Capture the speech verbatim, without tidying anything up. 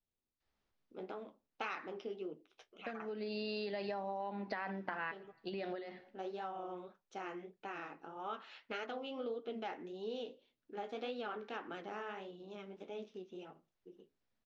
มันต้องตราดมันคืออยู่ตราดชลบุรีระยองจันทร์ตราดชลบุรีเรียงไปเลยระยองจันทร์ตราดอ๋อนะต้องวิ่งรูทเป็นแบบนี้แล้วจะได้ย้อนกลับมาได้เนี่ยมันจะได้ทีเดียว